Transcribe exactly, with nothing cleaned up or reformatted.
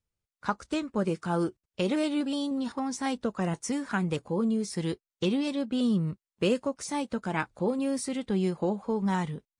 各店舗で買う エルエル ビーン日本サイトから通販で購入する エルエル ビーン米国サイトから購入するという方法がある。